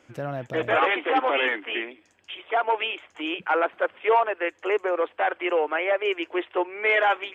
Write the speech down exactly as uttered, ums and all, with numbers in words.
Parenti. Ci siamo visti, ci siamo visti alla stazione del Club Eurostar di Roma e avevi questo meraviglioso